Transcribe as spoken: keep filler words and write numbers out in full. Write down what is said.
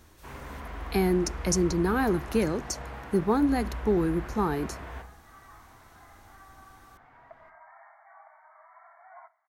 And, as in denial of guilt, the one-legged boy replied,